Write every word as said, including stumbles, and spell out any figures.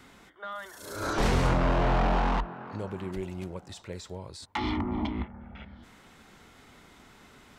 Nine. Nobody really knew what this place was.